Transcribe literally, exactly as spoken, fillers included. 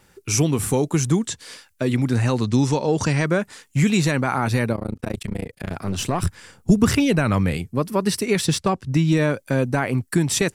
zonder focus doet. Uh, je moet een helder doel voor ogen hebben. Jullie zijn bij A S R daar een tijdje mee uh, aan de slag. Hoe begin je daar nou mee? Wat, wat is de eerste stap die je uh, daarin kunt zetten?